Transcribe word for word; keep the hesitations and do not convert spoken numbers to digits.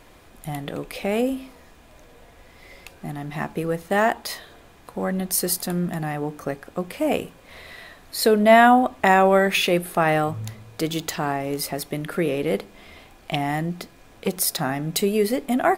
and OK. And I'm happy with that coordinate system, and I will click OK. So now our shapefile Digitize has been created, and it's time to use it in ArchiCAD.